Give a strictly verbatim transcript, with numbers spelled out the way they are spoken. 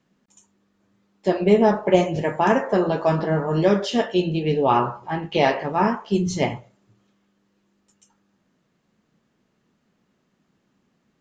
També va prendre part en la contrarellotge individual, en què acabà quinzè.